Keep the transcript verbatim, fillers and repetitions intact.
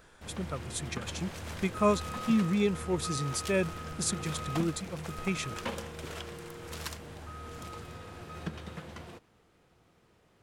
of the suggestion because he reinforces instead the suggestibility of the patient.